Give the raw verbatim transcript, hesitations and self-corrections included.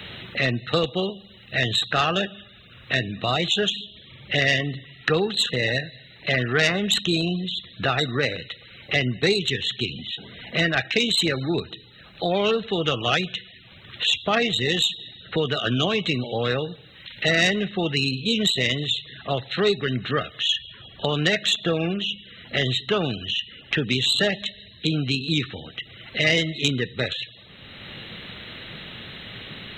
and purple and scarlet and byssus and goat's hair and ram skins dyed red and badger skins and acacia wood, oil for the light, spices for the anointing oil, and for the incense of fragrant drugs, onyx stones and stones to be set in the ephod and in the breast